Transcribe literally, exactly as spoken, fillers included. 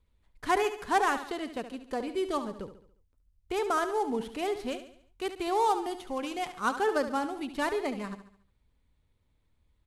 ખરેખર આશ્ચર્યચકિત કરી દીધો હતો. તે માનવું મુશ્કેલ છે કે તેઓ અમને છોડીને આગળ વધવાનું વિચારી રહ્યા હતા.